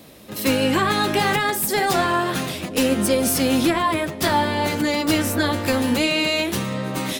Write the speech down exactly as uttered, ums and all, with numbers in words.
Фиалка расцвела, и день сияет тайными знаками.